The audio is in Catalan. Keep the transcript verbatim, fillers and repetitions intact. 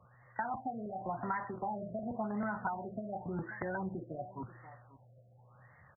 Cada cèl·lula plasmàtica és bàsicament una fàbrica de producció d'anticorpos.